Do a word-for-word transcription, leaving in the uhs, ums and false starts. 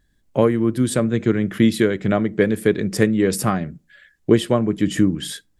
or you will do something that could increase your economic benefit in ten years' time. Which one would you choose?